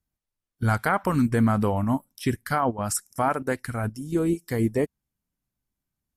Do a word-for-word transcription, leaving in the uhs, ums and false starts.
La kapon de Madono ĉirkaŭas kvardek radioj kaj dek